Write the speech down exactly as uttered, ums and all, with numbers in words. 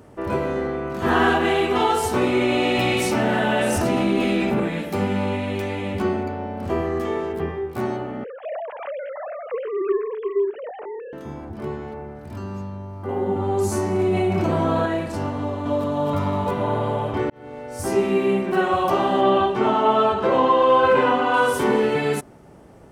Having all sweetness deep within. Oh, sing my tongue, sing thou.